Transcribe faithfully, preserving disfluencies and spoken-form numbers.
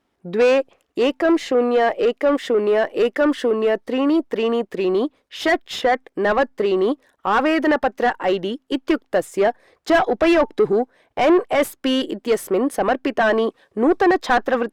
द्वे एकं शून्य एकं शून्य एकं शून्य त्रीणि त्रीणि त्रीणि षट् षट् नव त्रीणि आवेदनपत्र ऐडी इत्युक्तस्य च उपयोक्तुः एन् एस् पी इत्यस्मिन् समर्पितानि नूतन छात्रवृत्ति